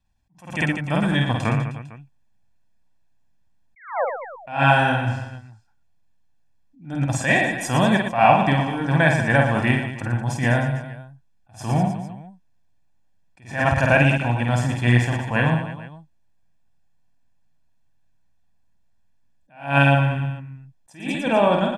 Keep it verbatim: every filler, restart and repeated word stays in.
Porque ¿dónde tiene el control? Ah, no, no sé, solo de audio, de una billetera podría poner música a Zoom, que sea más Qatari, como que no significa que sea un juego. Ah, sí, pero no,